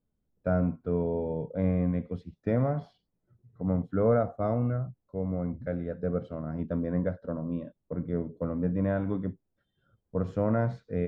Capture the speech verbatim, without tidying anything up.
tanto en ecosistemas como en flora, fauna, como en calidad de personas y también en gastronomía, porque Colombia tiene algo que por zonas eh,